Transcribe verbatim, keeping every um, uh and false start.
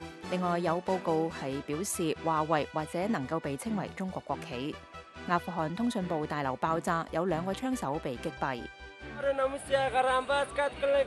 另外有報告係表示華為或者能夠被稱為中國國企。阿富汗通訊部大樓爆炸，有兩個槍手被擊斃。